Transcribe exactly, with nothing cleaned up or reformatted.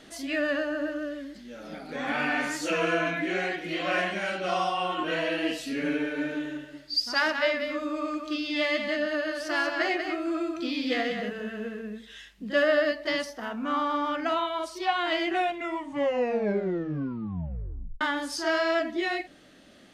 Dieu. Il n'y a qu'un seul Dieu qui règne dans les cieux. Savez-vous qui est deux, savez-vous qui est deux, deux testaments, l'Ancien et le Nouveau. Un seul Dieu